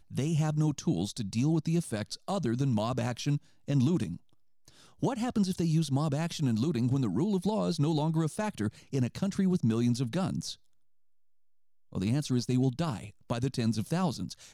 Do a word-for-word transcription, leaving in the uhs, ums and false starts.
they have no tools to deal with the effects other than mob action and looting. What happens if they use mob action and looting when the rule of law is no longer a factor in a country with millions of guns? Well, the answer is they will die by the tens of thousands